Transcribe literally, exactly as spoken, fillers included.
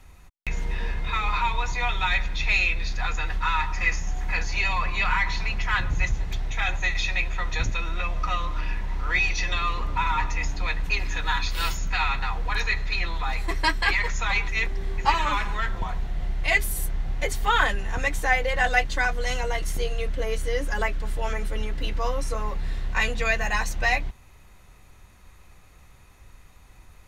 How, how was your life changed as an artist? Because you're, you're actually transi transitioning from just a local, regional artist to an international star now. What does it feel like? Are you excited? Is it oh, hard work? What? It's it's fun. I'm excited. I like traveling. I like seeing new places. I like performing for new people. So I enjoy that aspect.